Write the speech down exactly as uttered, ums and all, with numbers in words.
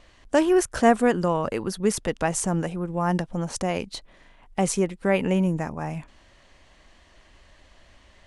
Though he was clever at law, it was whispered by some that he would wind up on the stage, as he had great leaning that way.